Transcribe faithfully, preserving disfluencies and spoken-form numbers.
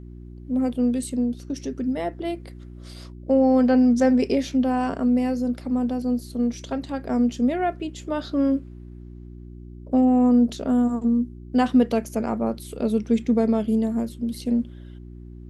Man hat so ein bisschen Frühstück mit Meerblick. Und dann, wenn wir eh schon da am Meer sind, kann man da sonst so einen Strandtag am Jumeirah Beach machen. Und ähm, nachmittags dann aber, zu, also durch Dubai Marina halt so ein bisschen